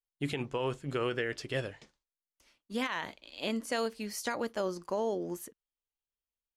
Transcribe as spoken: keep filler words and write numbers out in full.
you can both go there together. Yeah. And so if you start with those goals,